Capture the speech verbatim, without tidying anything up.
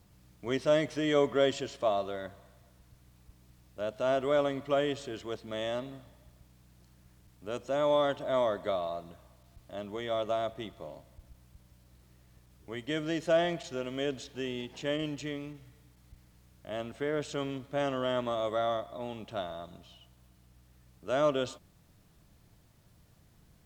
We thank thee, O gracious Father, that thy dwelling place is with men, that thou art our God, and we are thy people. We give thee thanks that amidst the changing and fearsome panorama of our own times, thou dost